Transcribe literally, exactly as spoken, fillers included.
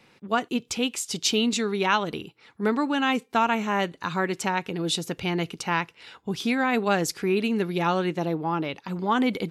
what it takes to change your reality. Remember when I thought I had a heart attack and it was just a panic attack? Well, here I was creating the reality that I wanted. I wanted